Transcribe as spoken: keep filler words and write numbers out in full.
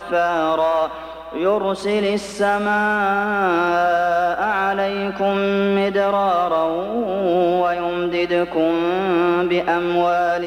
غفارا يرسل السماء عليكم مدرارا ويمددكم بأموال